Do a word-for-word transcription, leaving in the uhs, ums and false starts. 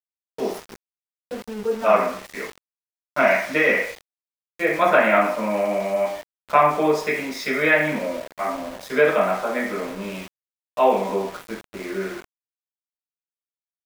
あるんですよ。はい、で, でまさにあのその観光地的に渋谷にもあの渋谷とか中目黒に青の洞窟っていう